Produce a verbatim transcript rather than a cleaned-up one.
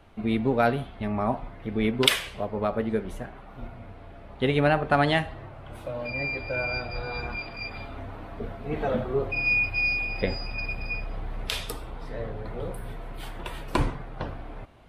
Ibu-ibu kali yang mau, ibu-ibu, bapak-bapak juga bisa. Jadi gimana pertamanya? Pertamanya kita ini taruh dulu. Oke. Okay.